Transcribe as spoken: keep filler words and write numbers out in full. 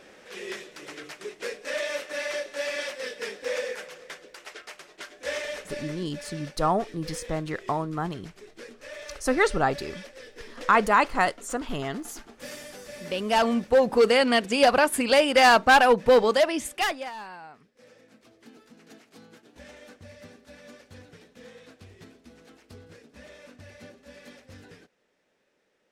That you need, so you don't need to spend your own money. So here's what I do. I die cut some hands. Venga un poco de energía brasileira para o povo de Vizcaya.